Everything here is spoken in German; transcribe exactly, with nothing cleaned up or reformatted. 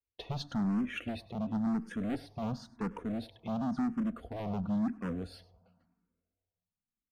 T-Story schließt den Evolutionismus der Kunst ebenso wie die Chronologie aus.